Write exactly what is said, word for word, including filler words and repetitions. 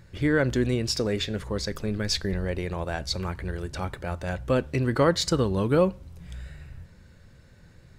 Here I'm doing the installation. Of course, I cleaned my screen already and all that, so I'm not going to really talk about that. But in regards to the logo,